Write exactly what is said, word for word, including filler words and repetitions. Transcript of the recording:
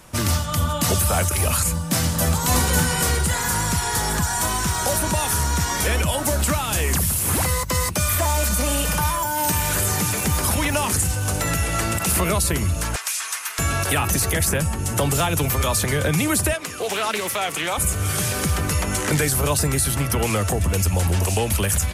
Nu op vijf drie acht. Offenbach en Overdrive. vijf drie acht. Goeienacht. Verrassing. Ja, het is kerst, hè? Dan draait het om verrassingen. Een nieuwe stem op Radio vijf drie acht. En deze verrassing is dus niet door een corpulente man onder een boom gelegd.